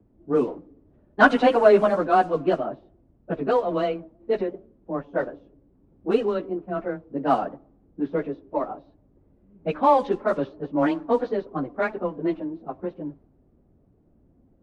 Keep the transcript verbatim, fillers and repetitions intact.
rule. Not to take away whenever God will give us, but to go away fitted for service. We would encounter the God who searches for us. A call to purpose this morning focuses on the practical dimensions of Christian